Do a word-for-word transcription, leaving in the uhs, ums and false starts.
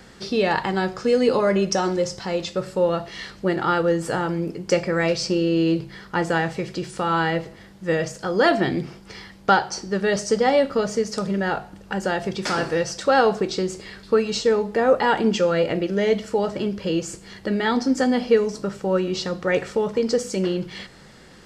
Here, and I've clearly already done this page before when I was um, decorating Isaiah fifty-five verse eleven, but the verse today of course is talking about Isaiah fifty-five verse twelve, which is, "For you shall go out in joy and be led forth in peace. The mountains and the hills before you shall break forth into singing.